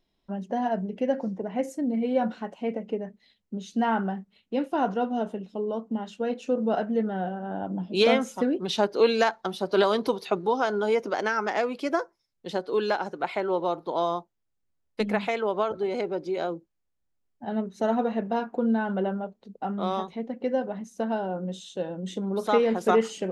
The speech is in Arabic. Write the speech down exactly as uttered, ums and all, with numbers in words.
عملتها قبل كده، كنت باحس إن هي محتحتة كده، مش ناعمة. ينفع أضربها في الخلاط مع شوية شوربة قبل ما ما أحطها ينفع، تستوي؟ مش هتقول لا، مش هتقول لو انتوا بتحبوها ان هي تبقى ناعمة قوي كده، مش هتقول لا، هتبقى حلوة برضو. اه، فكرة إمم. حلوة برضو يا هبة دي قوي. أنا بصراحة باحبها تكون ناعمة، لمّا بتبقى اه، محتحتة كده باحسها مش مش الملوخية صح صح. الفريش.